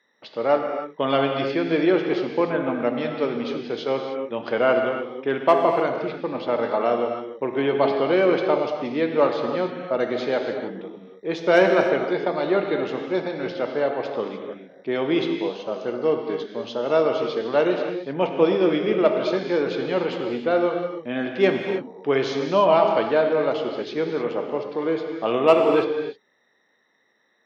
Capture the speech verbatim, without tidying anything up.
Pastoral, con la bendición de Dios que supone el nombramiento de mi sucesor, don Gerardo, que el Papa Francisco nos ha regalado, por cuyo pastoreo estamos pidiendo al Señor para que sea fecundo. Esta es la certeza mayor que nos ofrece nuestra fe apostólica, que obispos, sacerdotes, consagrados y seglares hemos podido vivir la presencia del Señor resucitado en el tiempo, pues no ha fallado la sucesión de los apóstoles a lo largo de este